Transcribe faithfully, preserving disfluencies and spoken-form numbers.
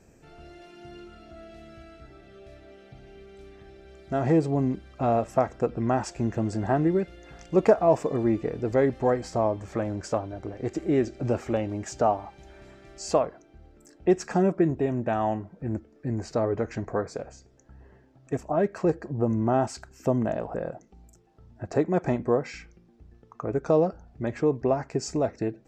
Now here's one uh, fact that the masking comes in handy with. Look at Alpha Aurigae, the very bright star of the Flaming Star Nebula. It is the Flaming Star. So, it's kind of been dimmed down in the, in the star reduction process. If I click the mask thumbnail here, I take my paintbrush, go to color, make sure black is selected,